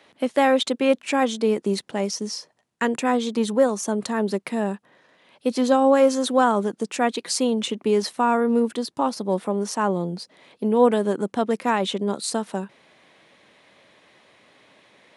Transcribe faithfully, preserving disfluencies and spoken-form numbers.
If there is to be a tragedy at these places, and tragedies will sometimes occur, it is always as well that the tragic scene should be as far removed as possible from the salons, in order that the public eye should not suffer.